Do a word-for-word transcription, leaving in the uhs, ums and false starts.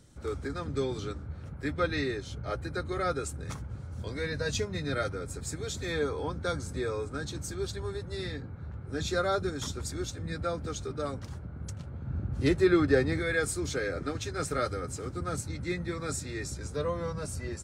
То ты нам должен, ты болеешь, а ты такой радостный. Он говорит, а чем мне не радоваться? Всевышний, он так сделал, значит, Всевышнему виднее. Значит, я радуюсь, что Всевышний мне дал то, что дал. И эти люди, они говорят, слушай, научи нас радоваться. Вот у нас и деньги у нас есть, и здоровье у нас есть.